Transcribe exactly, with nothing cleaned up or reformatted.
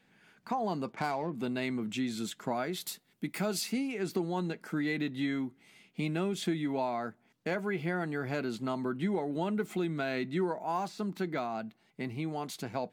Call on the power of the name of Jesus Christ. Because He is the one that created you, He knows who you are. Every hair on your head is numbered. You are wonderfully made. You are awesome to God, and He wants to help